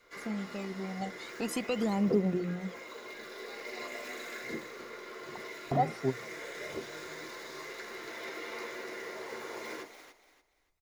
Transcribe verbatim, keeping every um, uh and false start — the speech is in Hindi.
सही कह रही है, इसी पे ध्यान दूंगी मैं। बस